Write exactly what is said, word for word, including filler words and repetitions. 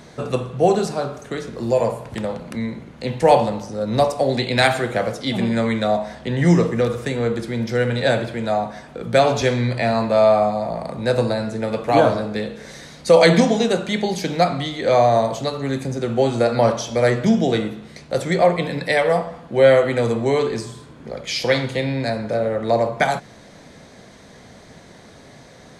The borders have created a lot of, you know, in problems, uh, not only in Africa, but even, you know, in uh, in Europe. You know, the thing between Germany, uh, between uh, Belgium and uh, Netherlands. You know, the problems yeah. and the. So I do believe that people should not be uh, should not really consider borders that much. But I do believe that we are in an era where, you know, the world is like shrinking and there are a lot of bad.